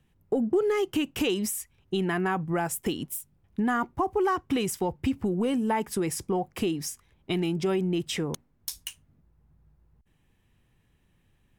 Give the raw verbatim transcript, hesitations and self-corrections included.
Ogbunaike Caves in Anambra State na popular place for people wey like to explore caves and enjoy nature.